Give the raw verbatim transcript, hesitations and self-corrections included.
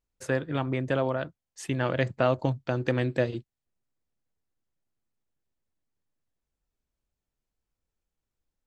ser el ambiente laboral sin haber estado constantemente ahí.